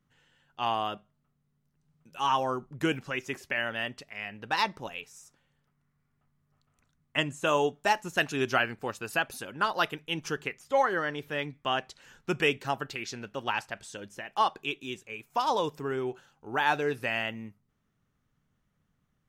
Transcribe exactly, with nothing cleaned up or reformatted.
uh, our good place experiment and the bad place. And so that's essentially the driving force of this episode. Not like an intricate story or anything, but the big confrontation that the last episode set up. It is a follow-through rather than